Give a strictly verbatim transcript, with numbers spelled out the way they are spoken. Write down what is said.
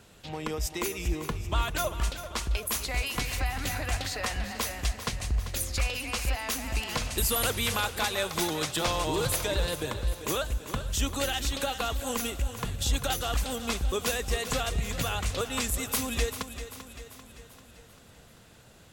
On your stereo. It's J F M production. It's J F M beat. This wanna be my Kalevo Joe. What's Kalebe? What? Shukura shikaka for me. Shikaka for me. Obeje drop it back. Only is it too late?